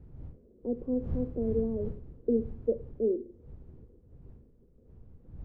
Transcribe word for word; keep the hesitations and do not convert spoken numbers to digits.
I pass half my life in the woods.